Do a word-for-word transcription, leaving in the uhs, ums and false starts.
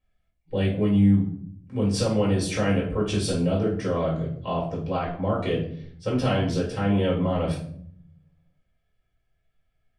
Like when you when someone is trying to purchase another drug off the black market, sometimes a tiny amount of